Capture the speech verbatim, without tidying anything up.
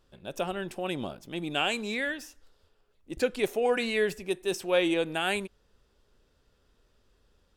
And that's one hundred twenty months, maybe nine years. It took you forty years to get this way. You had nine